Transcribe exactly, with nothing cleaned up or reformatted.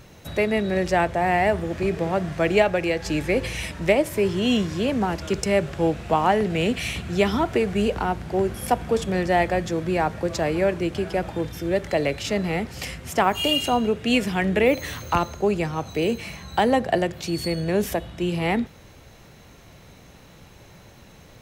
में मिल जाता है, वो भी बहुत बढ़िया बढ़िया चीज़ें। वैसे ही ये मार्केट है भोपाल में, यहाँ पे भी आपको सब कुछ मिल जाएगा जो भी आपको चाहिए। और देखिए क्या खूबसूरत कलेक्शन है। स्टार्टिंग फ्रॉम रुपीज़ हंड्रेड आपको यहाँ पे अलग अलग चीज़ें मिल सकती हैं।